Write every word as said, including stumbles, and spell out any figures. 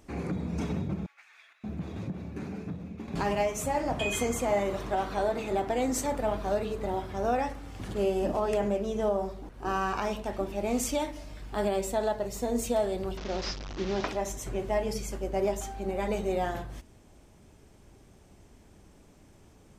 Agradecer la presencia de los trabajadores de la prensa, trabajadores y trabajadoras que hoy han venido a, a esta conferencia. Agradecer la presencia de nuestros y nuestras secretarios y secretarias generales de la